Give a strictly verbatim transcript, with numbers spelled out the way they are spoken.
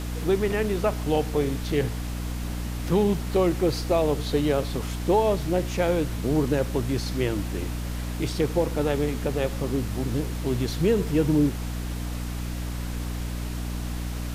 Вы меня не захлопаете. Тут только стало все ясно, что означают бурные аплодисменты. И с тех пор, когда я, когда я вхожу в бурный аплодисмент, я думаю,